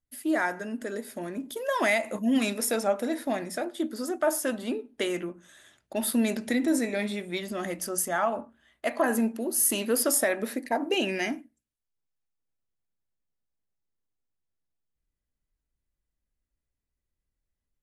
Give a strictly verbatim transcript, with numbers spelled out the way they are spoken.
enfiada no telefone, que não é ruim você usar o telefone. Só que, tipo, se você passa o seu dia inteiro consumindo trinta zilhões de vídeos numa rede social, é quase impossível o seu cérebro ficar bem, né?